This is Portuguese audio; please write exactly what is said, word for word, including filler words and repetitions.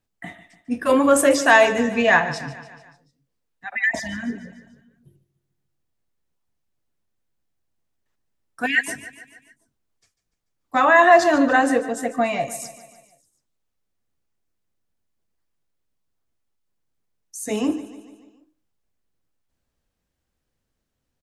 E como você está aí de viagem? Viajando? Conhece? Qual é a região do Brasil que você conhece? Sim?